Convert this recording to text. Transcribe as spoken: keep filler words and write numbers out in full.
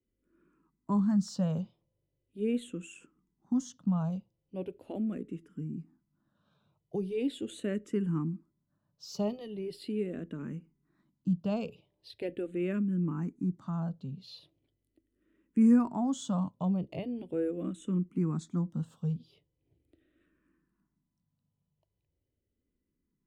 Og han sagde, Jesus, husk mig, når du kommer i dit rige. Og Jesus sagde til ham, sandelig siger jeg dig, i dag skal du være med mig i paradis. Vi hører også om en anden røver, som bliver sluppet fri.